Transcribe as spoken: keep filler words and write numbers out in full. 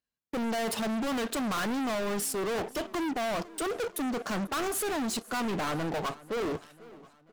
근데 전분을 좀 많이 넣을수록 조금 더 쫀득쫀득한 빵스러운 식감이 나는 것 같고